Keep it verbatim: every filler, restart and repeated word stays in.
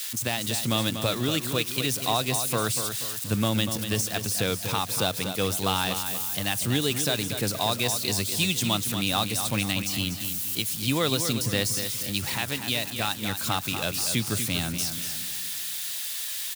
to that in just a moment, but really quick, it is August first, the moment this episode pops up and goes live, and that's really exciting because August is a huge month for me, August twenty nineteen. If you are listening to this and you haven't yet gotten your copy of Superfans,